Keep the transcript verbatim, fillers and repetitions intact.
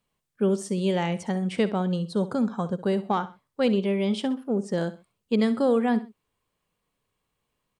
如此一来，才能确保你做更好的规划，为你的人生负责，也能够让